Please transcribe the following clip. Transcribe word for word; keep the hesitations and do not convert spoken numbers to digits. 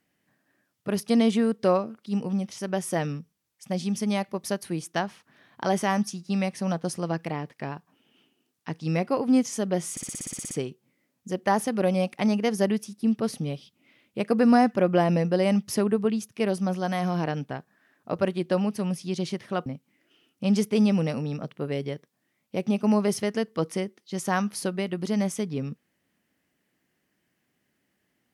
Prostě nežiju to, kým uvnitř sebe jsem. Snažím se nějak popsat svůj stav, ale sám cítím, jak jsou na to slova krátká. A kým jako uvnitř sebe jsi? Zeptá se Broněk a někde vzadu cítím posměch. Jakoby moje problémy byly jen pseudobolístky rozmazleného haranta. Oproti tomu, co musí řešit chlapny. Jenže stejně mu neumím odpovědět. Jak někomu vysvětlit pocit, že sám v sobě dobře nesedím?